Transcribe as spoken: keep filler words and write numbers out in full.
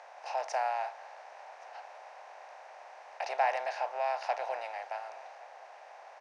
พอจะอธิบายได้ไหมครับว่าเขาเป็นคนยังไงบ้าง